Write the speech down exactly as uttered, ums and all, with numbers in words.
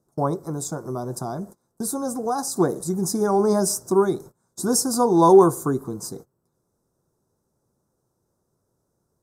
point in a certain amount of time. This one has less waves. You can see it only has three. So this is a lower frequency.